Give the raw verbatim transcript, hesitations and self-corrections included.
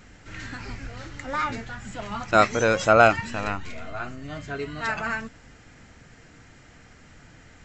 Sok, salam, salam. Salam, salim.